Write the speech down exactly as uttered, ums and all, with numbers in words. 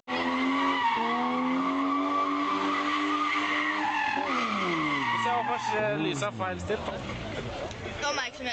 Se jeg var kanskje lyset feil stilt da. Nå merker